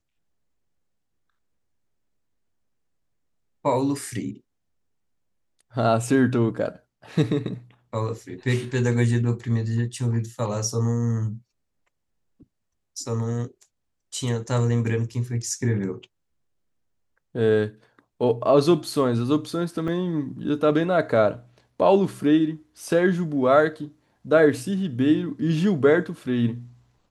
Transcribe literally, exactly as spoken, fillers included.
Paulo Freire. Ah, acertou, cara. Paulo Freire. Pe- Pedagogia do oprimido eu já tinha ouvido falar, só não, só não tinha, tava lembrando quem foi que escreveu. É, ó, as opções, as opções também já tá bem na cara. Paulo Freire, Sérgio Buarque, Darcy Ribeiro e Gilberto Freire.